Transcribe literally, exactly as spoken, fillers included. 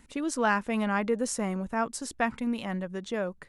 She was laughing, and I did the same without suspecting the end of the joke.